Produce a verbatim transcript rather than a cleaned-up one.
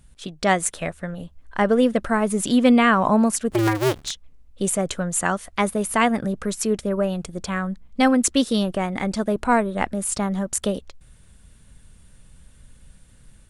She does care for me. I believe the prize is even now almost within my reach, he said to himself as they silently pursued their way into the town, no one speaking again until they parted at Miss Stanhope's gate.